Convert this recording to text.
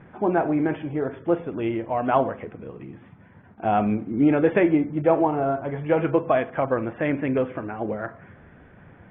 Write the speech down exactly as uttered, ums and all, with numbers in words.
one that we mention here explicitly are malware capabilities. Um, you know, they say you, you don't want to, I guess, judge a book by its cover, and the same thing goes for malware.